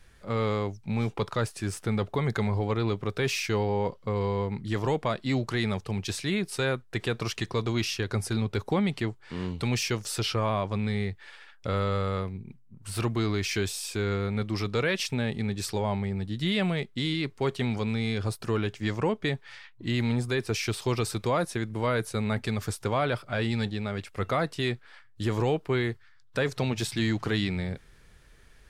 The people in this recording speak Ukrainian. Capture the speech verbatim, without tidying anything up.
Ми в подкасті з стендап-коміками говорили про те, що Європа і Україна в тому числі – це таке трошки кладовище канцельнутих коміків, mm. тому що в США вони зробили щось не дуже доречне, іноді словами, іноді діями, і потім вони гастролять в Європі, і мені здається, що схожа ситуація відбувається на кінофестивалях, а іноді навіть в прокаті Європи, та й в тому числі і України.